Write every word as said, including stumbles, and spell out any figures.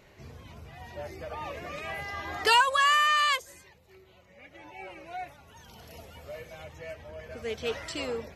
Go West! Because they take two.